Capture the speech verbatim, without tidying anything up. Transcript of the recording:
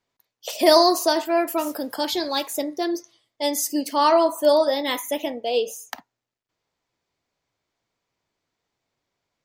Hill suffered from concussion-like symptoms, and Scutaro filled in at second base.